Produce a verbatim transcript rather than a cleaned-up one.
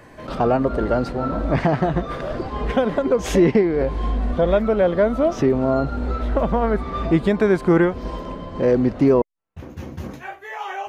Jalándote el ganso, ¿no? ¿Jalando qué? Sí, güey. ¿Jalándole al ganso? Sí, man. No mames. ¿Y quién te descubrió? Eh, mi tío.